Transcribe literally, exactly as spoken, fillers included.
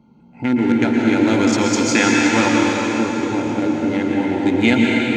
handle the gut for your lower source of sound as well. In here.